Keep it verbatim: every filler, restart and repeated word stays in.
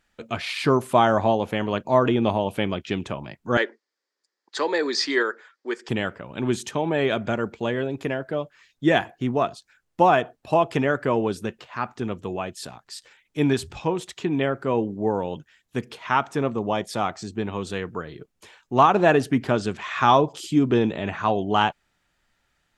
a surefire Hall of Famer, like already in the Hall of Fame, like Jim Thome, right? Thome was here with Konerko. And was Thome a better player than Konerko? Yeah, he was. But Paul Konerko was the captain of the White Sox. In this post-Konerko world, the captain of the White Sox has been Jose Abreu. A lot of that is because of how Cuban and how Latin